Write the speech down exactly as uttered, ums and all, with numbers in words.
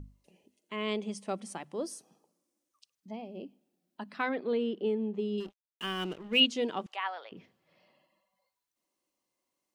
and his twelve disciples, they are currently in the um, region of Galilee.